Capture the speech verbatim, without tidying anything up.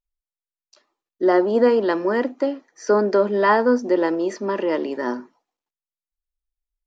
La vida y la muerte son dos lados de la misma realidad.